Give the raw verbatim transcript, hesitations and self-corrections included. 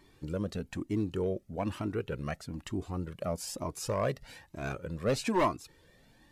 limited to indoor one hundred and maximum two hundred outside uh, in restaurants.